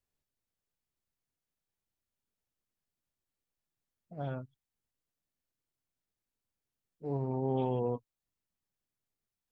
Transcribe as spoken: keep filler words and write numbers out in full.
हाँ। ओ।